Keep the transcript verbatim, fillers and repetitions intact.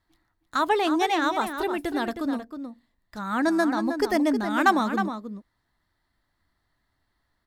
അവൾ എങ്ങനെ ആ വസ്ത്രമിട്ട് നടക്കുന്നു? കാണുന്ന നമുക്ക് തന്നെ നാണമാകുന്നു.